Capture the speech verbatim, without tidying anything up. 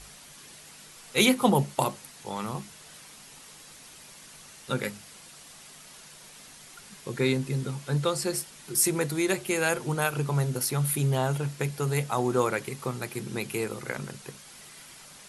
Ella es como pop, ¿o no? Ok, ok, entiendo. Entonces, si me tuvieras que dar una recomendación final respecto de Aurora, que es con la que me quedo realmente.